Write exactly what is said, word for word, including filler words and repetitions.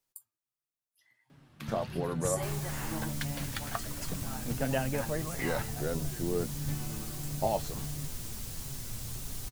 Top water, bro. You come down and get it for you? Yeah, grab it if you would. Awesome.